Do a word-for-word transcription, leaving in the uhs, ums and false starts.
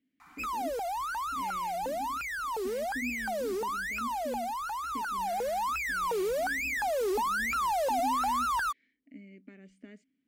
Εδώ ε, έχουμε το Vinci, ξεκινά ε, ε, παραστάσεις